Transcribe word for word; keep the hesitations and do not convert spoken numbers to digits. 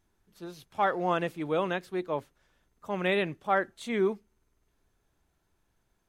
So this is part one, if you will. Next week I'll culminate in part two.